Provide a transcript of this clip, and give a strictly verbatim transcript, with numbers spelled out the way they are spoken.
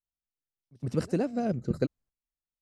بتبقى اختلاف بقى بتبقى اختلاف